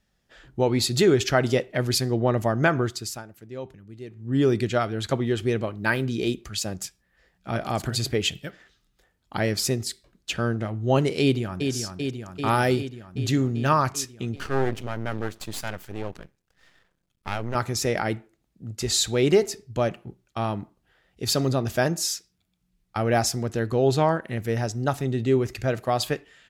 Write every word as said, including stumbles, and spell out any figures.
what we used to do is try to get every single one of our members to sign up for the Open. And we did really good job. There was a couple of years we had about ninety-eight percent uh, uh, participation. Yep. I have since turned a one eighty on this. eighty on, eighty on, I eighty on, do eighty not eighty on, encourage eighty my members to sign up for the Open. I'm not going to say I dissuade it, but um, if someone's on the fence, I would ask them what their goals are. And if it has nothing to do with competitive CrossFit,